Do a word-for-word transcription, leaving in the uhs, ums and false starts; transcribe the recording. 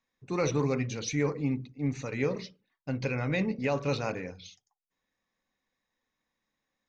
estructures d'organització inferiors, entrenament i altres àrees.